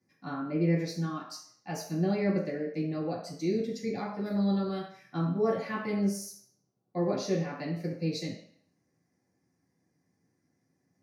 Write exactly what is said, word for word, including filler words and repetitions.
Um, maybe they're just not as familiar, but they they know what to do to treat ocular melanoma. Um, what happens or what should happen for the patient